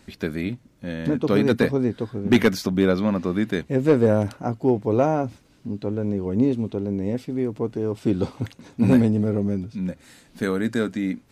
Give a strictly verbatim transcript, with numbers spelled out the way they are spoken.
Έχετε δει, ε, ναι, το, το είδατε, το, δει, το δει. Μπήκατε στον πειρασμό να το δείτε? Ε, βέβαια, ακούω πολλά, μου το λένε οι γονείς, μου το λένε οι έφηβοι, οπότε οφείλω να είμαι ενημερωμένος. Ναι. Θεωρείτε ότι